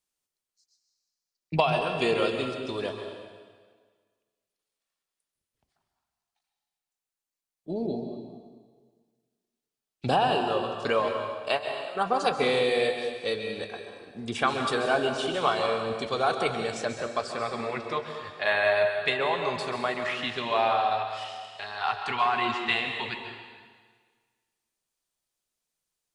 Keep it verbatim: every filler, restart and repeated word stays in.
Boh, è davvero, addirittura. Uh, bello, però. È una cosa che, ehm, diciamo in generale il cinema è un tipo d'arte che mi ha sempre appassionato molto, eh, però non sono mai riuscito a, eh, a trovare il tempo. per-